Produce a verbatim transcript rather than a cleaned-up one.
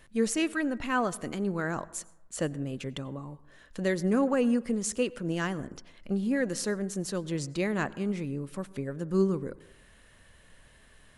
"You're safer in the palace than anywhere else," said the major domo, "for there's no way you can escape from the island, and here the servants and soldiers dare not injure you for fear of the Boolooroo."